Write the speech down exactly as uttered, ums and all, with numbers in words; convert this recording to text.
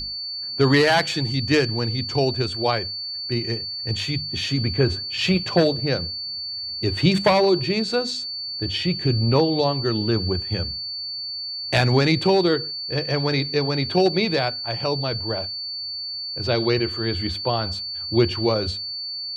The reaction he did when he told his wife, and she, she because she told him, if he followed Jesus, that she could no longer live with him. And when he told her, and when he, and when he told me that, I held my breath as I waited for his response, which was,